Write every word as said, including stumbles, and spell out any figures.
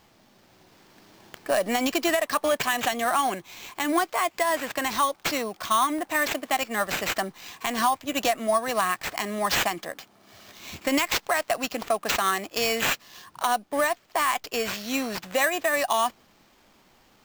Good. And then you could do that a couple of times on your own. And what that does is going to help to calm the parasympathetic nervous system and help you to get more relaxed and more centered. The next breath that we can focus on is a breath that is used very, very often